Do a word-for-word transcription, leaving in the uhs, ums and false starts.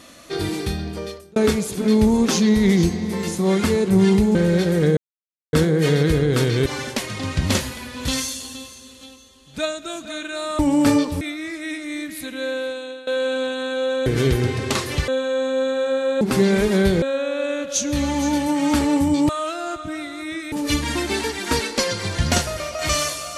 da ispruži svoje ruke, da do granim sreće čuva bi.